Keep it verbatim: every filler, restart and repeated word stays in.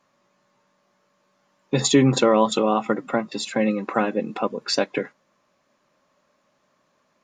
The students are also offered apprentice training in private and public sector.